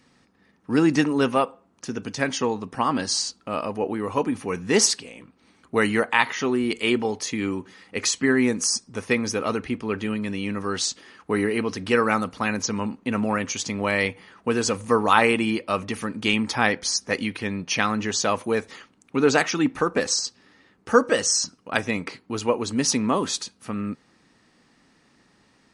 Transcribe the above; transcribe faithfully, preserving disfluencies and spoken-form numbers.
really didn't live up to the potential, the promise uh, of what we were hoping for. This game, where you're actually able to experience the things that other people are doing in the universe, where you're able to get around the planets in a more interesting way, where there's a variety of different game types that you can challenge yourself with, where there's actually purpose. Purpose, I think, was what was missing most from